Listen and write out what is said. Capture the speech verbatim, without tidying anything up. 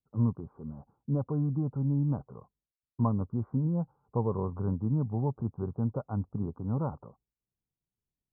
nupiešėme, nepajudėtų nei metro. Mano piešinyje pavaros grandinė buvo pritvirtinta ant priekinio rato.